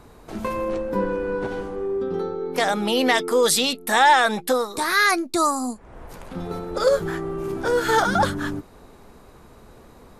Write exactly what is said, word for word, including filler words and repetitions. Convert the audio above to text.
Cammina così tanto. Tanto. Uh, uh.